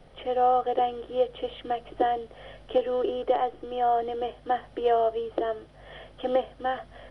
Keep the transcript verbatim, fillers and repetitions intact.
چراغ رنگی چشمک زن که روییده از میان مهمه بیاویزم، که مهمه